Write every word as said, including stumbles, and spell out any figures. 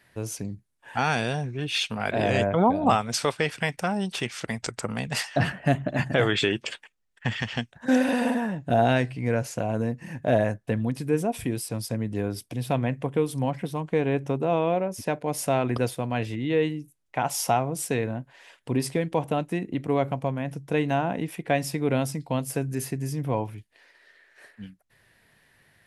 assim. Ah, é? Vixe, Maria. É, É, então vamos cara. lá, né? Se for pra enfrentar, a gente enfrenta também, né? É o jeito. Ai, que engraçado, hein? É, tem muitos desafios ser um semideus, principalmente porque os monstros vão querer toda hora se apossar ali da sua magia e caçar você, né? Por isso que é importante ir para o acampamento, treinar e ficar em segurança enquanto você de- se desenvolve.